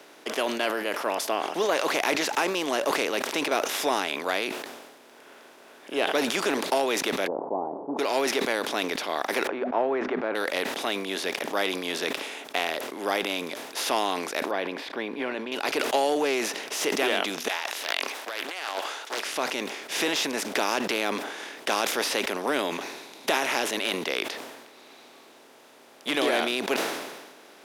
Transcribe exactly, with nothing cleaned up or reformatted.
Like, they'll never get crossed off. Well, like, okay, I just, I mean, like, okay, like, think about flying, right? Yeah. Like, you can always get better at flying. You could always get better at playing guitar. I could always get better at playing music, at writing music, at writing songs, at writing scream. You know what I mean? I could always sit down yeah. and do that thing. Right now, like, fucking finishing this goddamn godforsaken room, that has an end date. You know yeah. what I mean? But